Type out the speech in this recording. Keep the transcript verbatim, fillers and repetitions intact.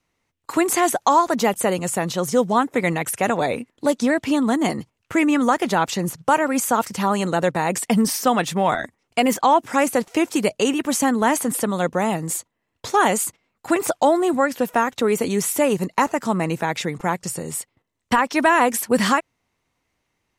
Quince has all the jet-setting essentials you'll want for your next getaway, like European linen, premium luggage options, buttery soft Italian leather bags, and so much more. And is all priced at fifty to eighty percent less than similar brands. Plus, Quince only works with factories that use safe and ethical manufacturing practices. Pack your bags with high...